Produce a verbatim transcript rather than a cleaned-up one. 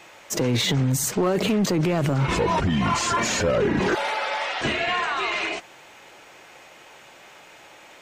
Stations working together for peace sake.